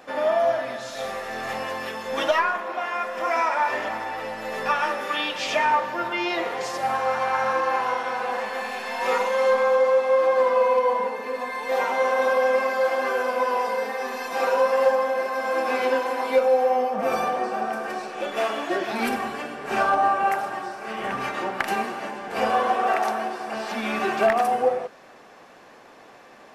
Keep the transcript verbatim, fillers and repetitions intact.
Without my pride, I reach out from the inside. Oh, in your presence, the heat, see the tower.